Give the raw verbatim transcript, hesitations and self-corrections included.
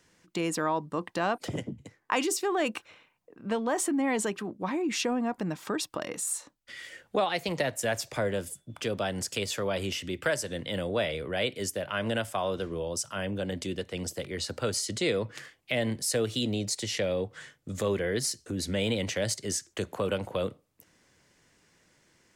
days are all booked up. I just feel like the lesson there is like, why are you showing up in the first place? Well, I think that's that's part of Joe Biden's case for why he should be president in a way, right? Is that I'm going to follow the rules. I'm going to do the things that you're supposed to do. And so he needs to show voters whose main interest is to, quote unquote,